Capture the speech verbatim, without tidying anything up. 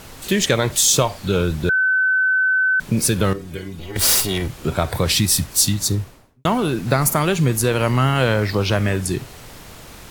jusqu'à temps que tu sortes de, de tu sais, d'un, d'un milieu si rapproché, si petit, tu sais. Non, dans ce temps-là, je me disais vraiment, euh, je vais jamais le dire.